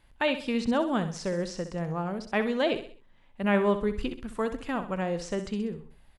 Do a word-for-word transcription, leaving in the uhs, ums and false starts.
I accuse no one, sir, said Danglars. I relate, and I will repeat before the count what I have said to you.